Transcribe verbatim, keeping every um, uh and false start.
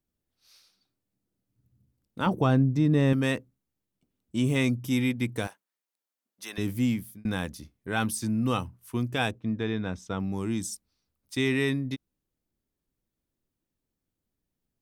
nakwa ndị na-eme ihe nkiri dịka Genevieve Nnaji, Ramsey Nouah, Funke Akindele na Sam Maurice chere ndị